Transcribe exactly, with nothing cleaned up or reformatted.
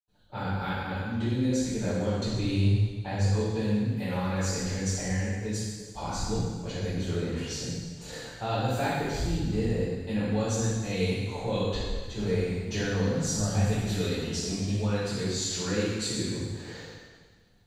I, I I'm doing this because I want to be as open and honest and transparent as possible, which I think is really interesting. Uh, the fact that he did it and it wasn't a quote to a journalist, I Right. think is really interesting. He wanted to go straight to